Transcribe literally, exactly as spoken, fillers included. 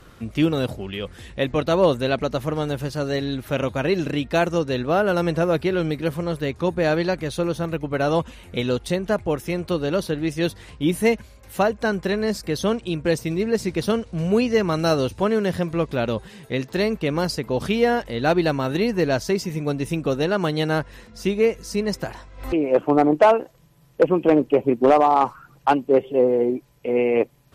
veintiuno de julio. El portavoz de la Plataforma en Defensa del Ferrocarril, Ricardo del Val, ha lamentado aquí en los micrófonos de COPE Ávila que solo se han recuperado el ochenta por ciento de los servicios y dice faltan trenes que son imprescindibles y que son muy demandados. Pone un ejemplo claro. El tren que más se cogía, el Ávila-Madrid, de las seis y cincuenta y cinco de la mañana, sigue sin estar. Sí, es fundamental. Es un tren que circulaba antes eh, eh,